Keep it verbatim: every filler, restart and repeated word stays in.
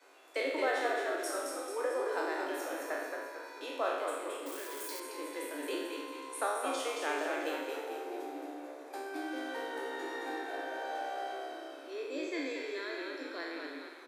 తెలుగు భాషా విషయోత్సవం మూడవ భాగానికి స్వాగతం. ఈ పాడ్కాస్ట్ని వినిపిస్తుంది సౌమ్య శ్రీ రాఘవండి. ఏ దేశ